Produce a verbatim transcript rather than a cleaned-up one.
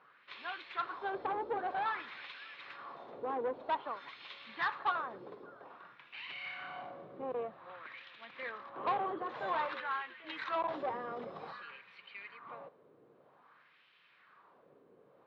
Notice coming soon, someone for the hurry. Why, we're special. Just fine. Hey. Went through. Oh, that's the way, John. He's going down.